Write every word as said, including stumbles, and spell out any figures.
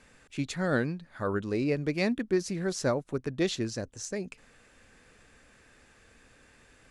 She turned hurriedly and began to busy herself with the dishes at the sink.